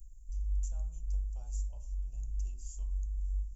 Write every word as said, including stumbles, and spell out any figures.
Tell me the price of Lentil Soup.